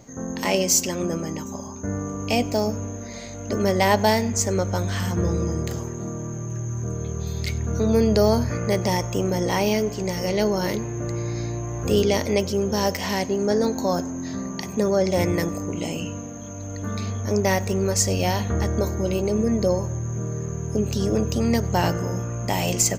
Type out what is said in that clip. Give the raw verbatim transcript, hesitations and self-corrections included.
Ayos lang naman ako. Eto, lumalaban sa mapanghamong mundo. Ang mundo na dati malayang ginagalawan, tila naging bagharing malungkot at nawalan ng kulay. Ang dating masaya at makulay na mundo, unti-unting nagbago dahil sa